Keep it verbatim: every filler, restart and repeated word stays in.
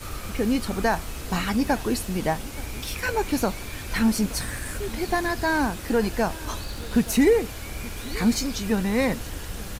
편히 저보다 많이 갖고 있습니다. 기가 막혀서 당신 참 대단하다. 그러니까 그치? 당신 주변엔